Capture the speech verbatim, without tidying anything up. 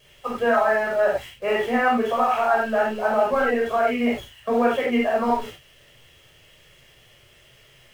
سهام بصراحة العدوان الإسرائيلي هو سيد الموقف.